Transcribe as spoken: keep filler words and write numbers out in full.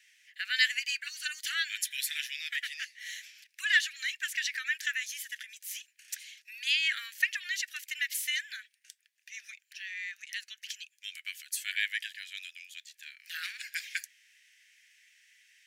Avant l'arrivée des blues de l'automne. As-tu passé la journée en bikini? Pas la journée, parce que j'ai quand même travaillé cet après-midi. Mais en fin de journée, j'ai profité de ma piscine. Puis oui, j'ai... oui, let's go le bikini. Bon, ben parfait, tu fais rêver quelques-uns de nos auditeurs. Non.